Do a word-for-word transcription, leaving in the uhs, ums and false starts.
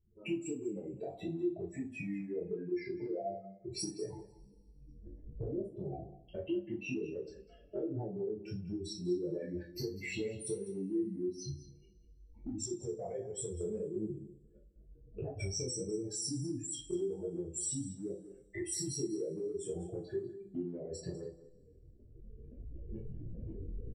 toutes sortes de vins, tartines, confitures, belles de chocolat, et cetera. Pendant ce temps, à quelques kilomètres, un grand tout dossier à l'allure terrifiante se réveillait lui aussi. Il se préparait pour s'entraîner à venir. La princesse avait l'air si douce et le dragon si dur que si ces deux devaient se rencontrer, il ne resterait.